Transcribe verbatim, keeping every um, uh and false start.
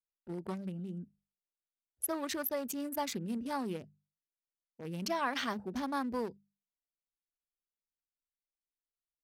波光粼粼。四五十岁精在水面跳跃，我沿着洱海湖畔漫步。